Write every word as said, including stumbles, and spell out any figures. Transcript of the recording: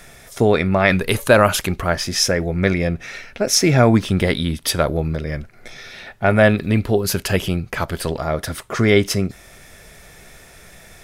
thought in mind that if their asking price is, say, one million, let's see how we can get you to that one million. And then the importance of taking capital out, of creating